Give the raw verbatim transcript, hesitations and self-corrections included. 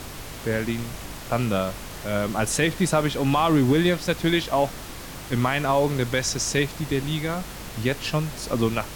Berlin Thunder. Ähm, als Safeties habe ich Omari Williams natürlich, auch in meinen Augen der beste Safety der Liga. Jetzt schon, also nach